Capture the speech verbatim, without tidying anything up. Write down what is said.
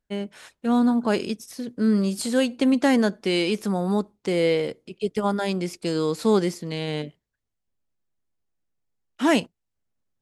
えいや、なんか、いつ、うん、一度行ってみたいなっていつも思って行けてはないんですけど、そうですね。はい。